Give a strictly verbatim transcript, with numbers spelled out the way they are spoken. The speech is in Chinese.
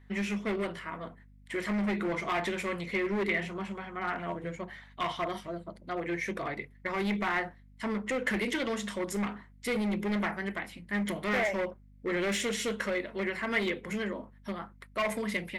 就是会问他们，就是他们会跟我说啊，这个时候你可以入一点什么什么什么啦，那我就说哦，好的好的好的，那我就去搞一点。然后一般他们就肯定这个东西投资嘛，建议你不能百分之百听，但总的来说我觉得是是可以的。我觉得他们也不是那种很高风险偏